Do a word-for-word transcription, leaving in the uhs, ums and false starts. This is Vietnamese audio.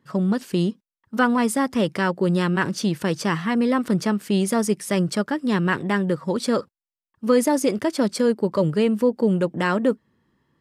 không mất phí. Và ngoài ra thẻ cào của nhà mạng chỉ phải trả hai mươi lăm phần trăm phí giao dịch dành cho các nhà mạng đang được hỗ trợ. Với giao diện các trò chơi của cổng game vô cùng độc đáo được